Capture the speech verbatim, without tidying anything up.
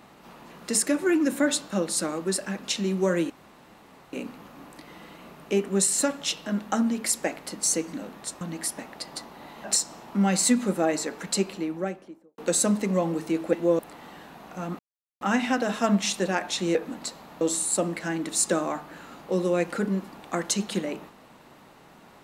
Discovering the first pulsar was actually worrying. It was such an unexpected signal, unexpected. My supervisor particularly rightly thought there's something wrong with the equipment. Um, I had a hunch that actually it was some kind of star, although I couldn't articulate